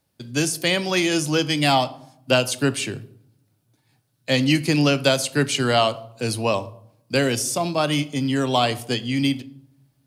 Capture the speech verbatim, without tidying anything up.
This family is living out that scripture. And you can live that scripture out as well. There is somebody in your life that you need